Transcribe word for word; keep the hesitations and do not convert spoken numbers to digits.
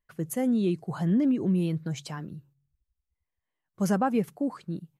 chwyceni jej kuchennymi umiejętnościami. Po zabawie w kuchni